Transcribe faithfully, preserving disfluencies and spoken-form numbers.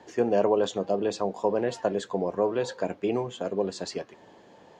excepción de árboles notables aún jóvenes tales como robles, "Carpinus", árboles asiáticos.